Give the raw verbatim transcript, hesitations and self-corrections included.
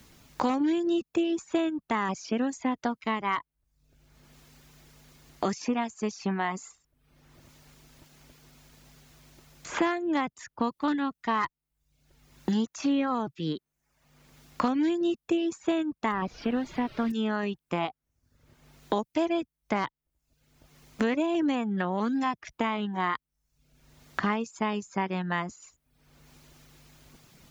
コミュニティセンター城里からお知らせします。さんがつここのか日曜日、コミュニティセンター城里においてオペレッタブレーメンの音楽隊が開催されます。